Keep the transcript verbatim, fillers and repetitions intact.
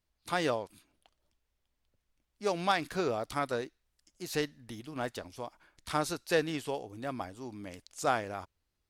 他有用麦克啊他的一些理论来讲说，他是建议说我们要买入美债啦，